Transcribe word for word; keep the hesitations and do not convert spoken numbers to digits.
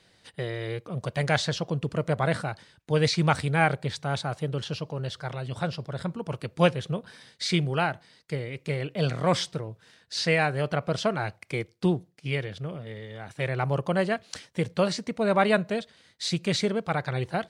Eh, aunque tengas sexo con tu propia pareja, puedes imaginar que estás haciendo el sexo con Scarlett Johansson, por ejemplo, porque puedes, ¿no?, simular que, que el, el rostro sea de otra persona que tú quieres, ¿no?, eh, hacer el amor con ella. Es decir, todo ese tipo de variantes sí que sirve para canalizar